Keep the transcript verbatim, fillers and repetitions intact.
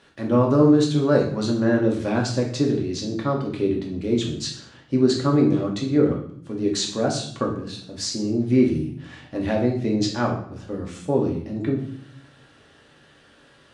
And although Mister Lake was a man of vast activities and complicated engagements, he was coming now to Europe for the express purpose of seeing Vivi and having things out with her fully and completely.